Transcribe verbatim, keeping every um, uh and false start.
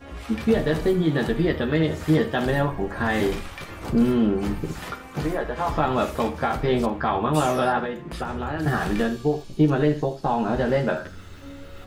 พี่อาจจะได้ยินแต่พี่อาจจะไม่พี่อาจจะจำไม่ได้ว่าของใครอืมพี่อาจจะชอบฟังแบบเก่าๆเพลงเก่าๆมั้งเวลาไปตามร้านอาหารมันจะพวกที่มาเล่นโฟกซองแล้วจะเล่นแบบ